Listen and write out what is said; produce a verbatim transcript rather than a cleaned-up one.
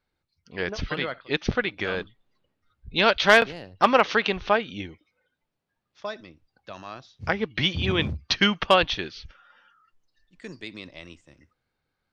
Yeah, it's no, pretty. It's pretty good. Dumb. You know what, Trev? Yeah. I'm gonna freaking fight you. Fight me, dumbass. I could beat you in two punches. You couldn't beat me in anything.